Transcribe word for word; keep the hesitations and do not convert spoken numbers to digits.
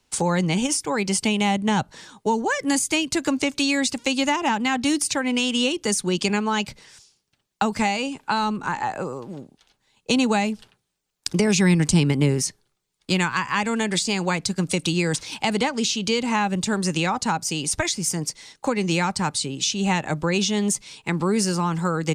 for, and the his story just ain't adding up. Well, what in the state took him fifty years to figure that out? Now, dude's turning eighty-eight this week, and I'm like, okay. Um. I, anyway, there's your entertainment news. You know, I, I don't understand why it took him fifty years. Evidently, she did have, in terms of the autopsy, especially since, according to the autopsy, she had abrasions and bruises on her that